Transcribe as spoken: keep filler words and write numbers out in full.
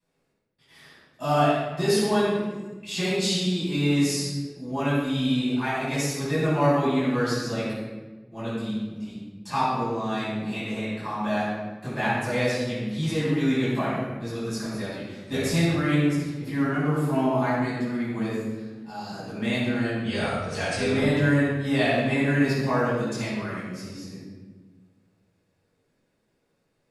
Uh, this one, Shang-Chi is one of the, I, I guess within the Marvel universe is like one of the, the top of the line hand-to-hand combat combatants, I guess. He can, he's a really good fighter, is what this comes down to. The Ten Rings, if you remember from Iron Man three with uh, the Mandarin. Yeah, the tattoo. The Mandarin, yeah, the Mandarin is part of the Ten Rings. He's